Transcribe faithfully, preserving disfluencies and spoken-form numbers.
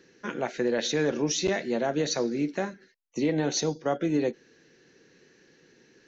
La Federació de Rússia i Aràbia Saudita trien el seu propi directori.